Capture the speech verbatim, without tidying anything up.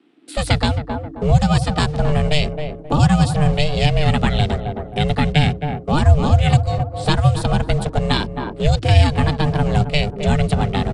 శకం మూడవ శతాబ్దం నుండి పౌరవస్ నుండి ఏమీ వినపడలేదు. ఎందుకంటే వారు మౌర్యులకు సర్వం సమర్పించుకున్న యూదేయ గణతంత్రంలోకి జోడించబడ్డారు.